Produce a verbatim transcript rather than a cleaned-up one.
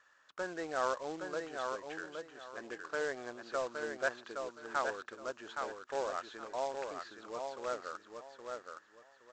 spending our own legislatures and declaring themselves invested with power to legislate for us in all cases whatsoever.